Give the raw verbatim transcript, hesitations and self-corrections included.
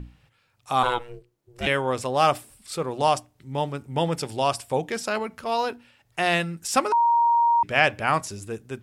Um, there was a lot of sort of lost moment moments of lost focus, I would call it, and some of the bad bounces that the